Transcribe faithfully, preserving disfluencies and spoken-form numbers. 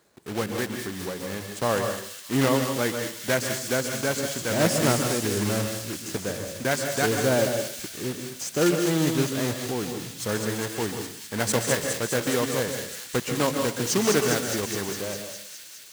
it wasn't written for you, white man. Sorry. You know, like, that's a, that's that's the shit that That's not fitted enough today. That's, that's that, it's certain things just ain't for you. Certain things ain't for you. And that's okay. Let that be okay. But you know, the consumer doesn't have to be okay with that.